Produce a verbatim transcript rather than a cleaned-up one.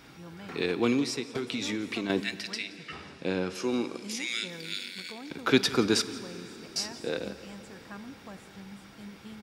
Uh, when we say Turkey's European identity, uh, from, from critical discourse, uh,